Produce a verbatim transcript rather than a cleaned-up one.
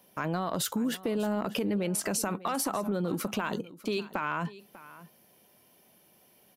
sanger og skuespillere og kendte mennesker, som også har opnået noget uforklarligt. Det er ikke bare